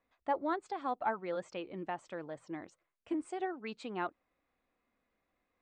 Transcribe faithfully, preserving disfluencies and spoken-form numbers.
that wants to help our real estate investor listeners consider reaching out